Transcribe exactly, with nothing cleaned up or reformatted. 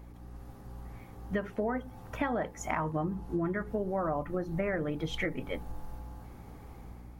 The fourth Telex album, Wonderful World, was barely distributed.